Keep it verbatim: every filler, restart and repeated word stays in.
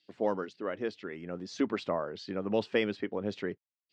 performers throughout history, you know, these superstars, you know, the most famous people in history.